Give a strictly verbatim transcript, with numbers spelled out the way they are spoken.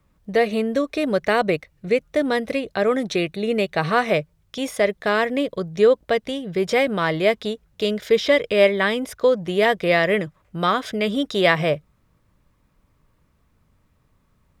The Hindu के मुताबिक वित्त मंत्री अरुण जेटली ने कहा है, कि सरकार ने उद्योगपति विजय माल्या की किंगफ़िशर एयरलाइंस को दिया गया ऋण माफ़ नहीं किया है.